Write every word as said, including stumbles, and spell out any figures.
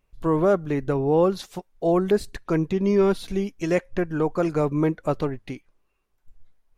Probably the world's oldest continuously elected local government authority.